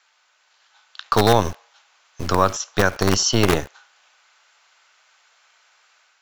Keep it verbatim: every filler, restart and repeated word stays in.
Клон, двадцать пятая серия.